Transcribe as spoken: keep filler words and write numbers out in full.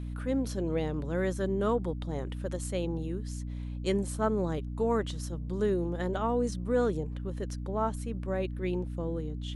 Crimson rambler is a noble plant for the same use, in sunlight gorgeous of bloom and always brilliant with its glossy bright green foliage.